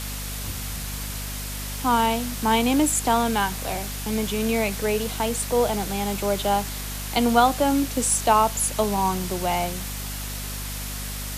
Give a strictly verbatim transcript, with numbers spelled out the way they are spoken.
Hi, my name is Stella Mackler. I'm a junior at Grady High School in Atlanta, Georgia, and welcome to Stops Along the Way.